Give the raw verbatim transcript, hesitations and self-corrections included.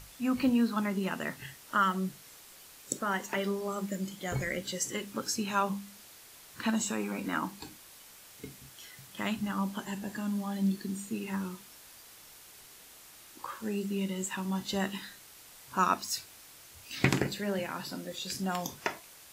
you can use one or the other. Um, but I love them together. It just, it looks, see how, kind of show you right now. Okay, now I'll put Epic on one and you can see how crazy it is, how much it pops. It's really awesome. There's just no